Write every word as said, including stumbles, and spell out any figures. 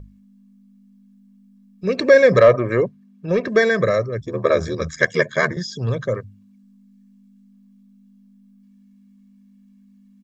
Muito bem lembrado, viu? Muito bem lembrado. Aqui no Brasil, né? Diz que aquilo é caríssimo, né, cara?